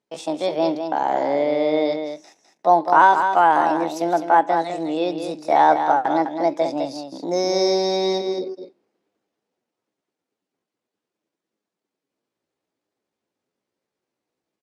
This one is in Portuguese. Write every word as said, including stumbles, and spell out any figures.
cento e vinte, pá. Para um carro, pá, ainda por cima, pá, tens os miúdos e tal, pá, não te metas nisso.